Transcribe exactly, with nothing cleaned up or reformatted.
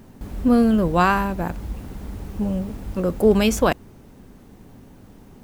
มึงหรือว่าแบบมึงหรือกูไม่สวย